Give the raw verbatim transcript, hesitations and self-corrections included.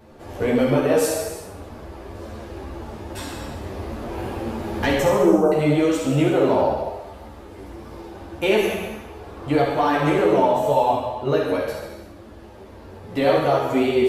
Remember this? I told you when you use Newton's law, if you apply Newton's law for liquid, del dot V